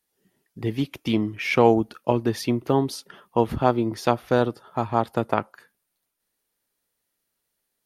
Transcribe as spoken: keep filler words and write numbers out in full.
The victim showed all the symptoms of having suffered a heart attack.